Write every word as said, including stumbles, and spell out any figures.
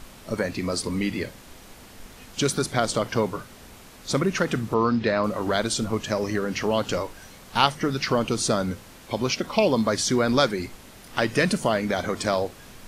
of anti-Muslim media. Just this past October, somebody tried to burn down a Radisson hotel here in Toronto after the Toronto Sun published a column by Sue Ann Levy identifying that hotel